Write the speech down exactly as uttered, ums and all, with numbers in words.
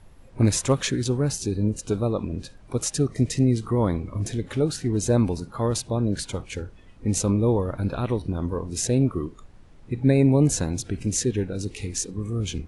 When a structure is arrested in its development, but still continues growing until it closely resembles a corresponding structure in some lower and adult member of the same group, it may in one sense be considered as a case of reversion.